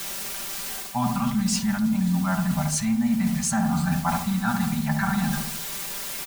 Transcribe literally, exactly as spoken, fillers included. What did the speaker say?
Otros lo hicieron en lugar de Bárcena y de Tesanos del partido de Villacarriedo.